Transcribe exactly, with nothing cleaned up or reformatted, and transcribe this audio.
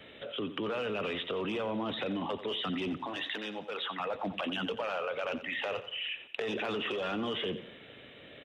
La estructura de la registraduría vamos a estar nosotros también con este mismo personal acompañando para garantizar el, a los ciudadanos eh,